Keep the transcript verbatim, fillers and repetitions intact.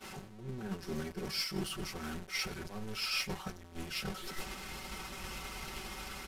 Mężu najdroższy, usłyszałem, przerywany szlochanie mniejszeństwa.